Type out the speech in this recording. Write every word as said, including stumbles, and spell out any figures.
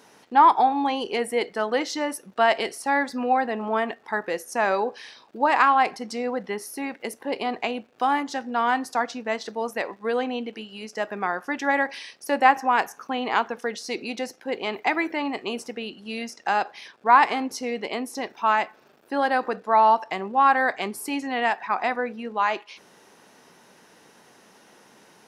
Not only is it delicious, but it serves more than one purpose. So what I like to do with this soup is put in a bunch of non-starchy vegetables that really need to be used up in my refrigerator. So that's why it's clean out the fridge soup. You just put in everything that needs to be used up right into the Instant Pot, fill it up with broth and water, and season it up however you like.